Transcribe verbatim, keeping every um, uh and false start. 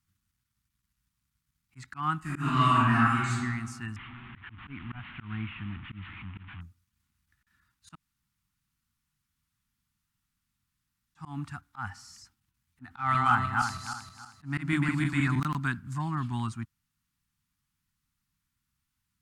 He's gone through the low, and now he experiences complete restoration that Jesus can give him. So, home to us in our lives. And maybe we would be a little bit vulnerable as we